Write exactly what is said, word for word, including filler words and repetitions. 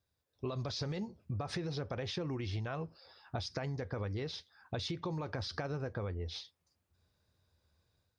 L'embassament va fer desaparèixer l'original estany de Cavallers, així com la cascada de Cavallers.